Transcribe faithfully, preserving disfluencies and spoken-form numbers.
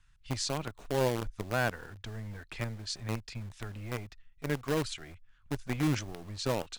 He sought a quarrel with the latter during their canvass in eighteen thirty-eight in a grocery, with the usual result.